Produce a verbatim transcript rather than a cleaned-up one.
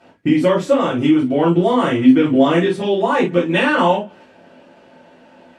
He's our son. He was born blind. He's been blind his whole life. But now,